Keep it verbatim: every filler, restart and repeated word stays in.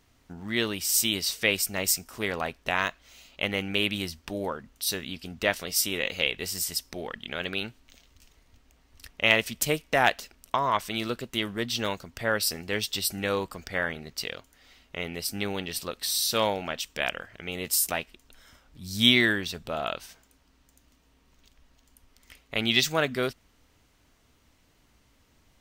really see his face nice and clear like that, and then maybe his board, so that you can definitely see that, hey, this is his board, you know what I mean? And if you take that off and you look at the original comparison, there's just no comparing the two. And this new one just looks so much better. I mean, it's like years above. And you just want to go